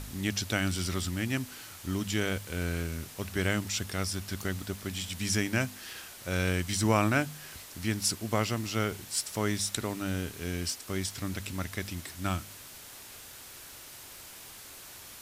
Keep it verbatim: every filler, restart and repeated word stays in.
nie czytają ze zrozumieniem. Ludzie odbierają przekazy tylko, jakby to powiedzieć, wizyjne, wizualne, więc uważam, że z twojej strony, z twojej strony taki marketing na